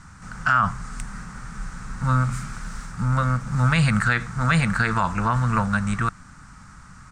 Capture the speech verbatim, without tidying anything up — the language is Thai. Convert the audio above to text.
อ้าวมึงมึงมึงไม่เห็นเคยมึงไม่เห็นเคยบอกหรือว่ามึงลงอันนี้ด้วย